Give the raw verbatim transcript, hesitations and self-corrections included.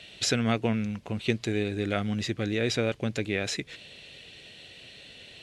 Se nomás con, con gente de, de la municipalidad y se va a dar cuenta que es así.